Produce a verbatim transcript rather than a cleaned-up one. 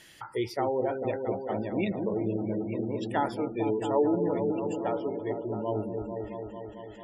esa hora de acompañamiento, y en algunos casos de dos a uno, en otros casos de uno a uno.